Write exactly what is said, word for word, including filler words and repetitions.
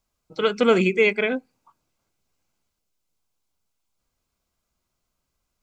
Tú, lo- tú lo dijiste, yo creo.